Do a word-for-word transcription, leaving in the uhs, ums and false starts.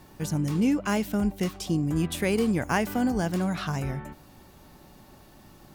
on the new iPhone fifteen when you trade in your iPhone eleven or higher.